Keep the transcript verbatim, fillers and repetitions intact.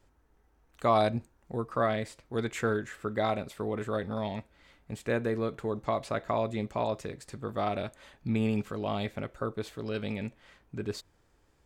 God or Christ or the church for guidance for what is right and wrong. Instead, they look toward pop psychology and politics to provide a meaning for life and a purpose for living. And the dis-